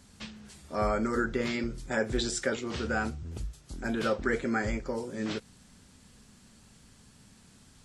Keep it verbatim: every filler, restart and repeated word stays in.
Uh, Notre Dame had visits scheduled to them. Ended up breaking my ankle in